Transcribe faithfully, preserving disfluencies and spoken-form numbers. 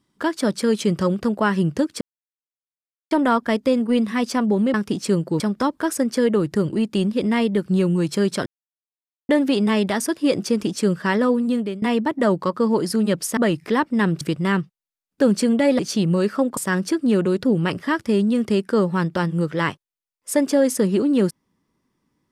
các trò chơi truyền thống thông qua hình thức. Trong đó cái tên Win hai trăm bốn mươi mang thị trường của trong top các sân chơi đổi thưởng uy tín hiện nay được nhiều người chơi chọn. Đơn vị này đã xuất hiện trên thị trường khá lâu nhưng đến nay bắt đầu có cơ hội du nhập sang bảy club nằm Việt Nam. Tưởng chừng đây lại chỉ mới không có sáng trước nhiều đối thủ mạnh khác thế nhưng thế cờ hoàn toàn ngược lại. Sân chơi sở hữu nhiều